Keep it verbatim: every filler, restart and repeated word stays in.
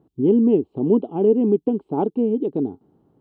ᱧᱮᱞ ᱢᱮ, ᱥᱟᱹᱢᱩᱫ ᱟᱲᱮ ᱨᱮ ᱢᱤᱫᱴᱟᱝ ᱥᱟᱨᱠᱼᱮ ᱦᱮᱡ ᱟᱠᱟᱱᱟ᱾